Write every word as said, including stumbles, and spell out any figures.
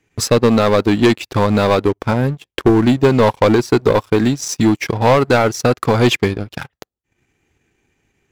صد و نود و یک تا نود و پنج تولید ناخالص داخلی سی و چهار درصد کاهش پیدا کرد.